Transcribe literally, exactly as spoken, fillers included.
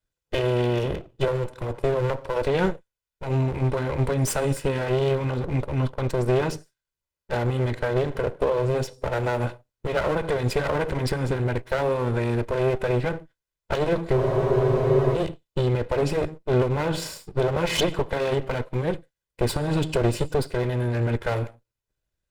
Y yo, como te digo, no podría. Un, un buen, un buen saice ahí unos, un, unos cuantos días, a mí me cae bien, pero todos los días para nada. Mira, ahora que, menciona, ahora que mencionas el mercado de, de por ahí de Tarija, hay algo que y, y me parece lo más, de lo más rico que hay ahí para comer, que son esos choricitos que vienen en el mercado.